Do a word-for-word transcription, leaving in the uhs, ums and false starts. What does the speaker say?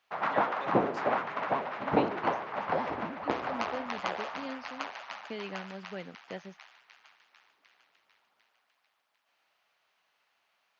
increíble. Entonces, no sé, yo pienso que digamos, bueno, te haces